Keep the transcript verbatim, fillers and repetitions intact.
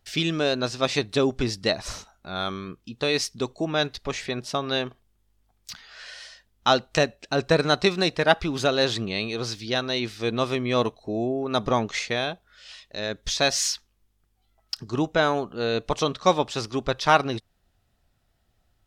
Film nazywa się Dope is Death um, i to jest dokument poświęcony alter, alternatywnej terapii uzależnień rozwijanej w Nowym Jorku, na Bronxie e, przez grupę, e, początkowo przez grupę czarnych